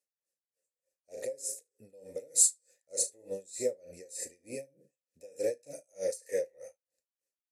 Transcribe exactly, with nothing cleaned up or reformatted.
Aquests nombres es pronunciaven i escrivien de dreta a esquerra.